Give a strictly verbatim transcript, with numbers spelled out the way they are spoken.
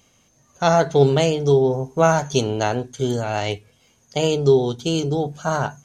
ถ้าคุณไม่รู้ว่าสิ่งนั้นคืออะไร ให้ดูที่รูปภาพ